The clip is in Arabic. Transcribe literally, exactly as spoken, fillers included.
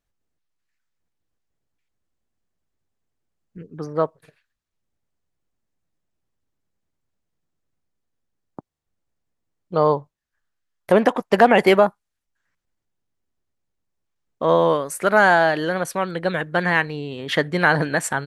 بالظبط. اه. طب انت كنت جامعة ايه بقى؟ اه، اصل انا اللي انا بسمعه ان جامعة بنها يعني شادين على الناس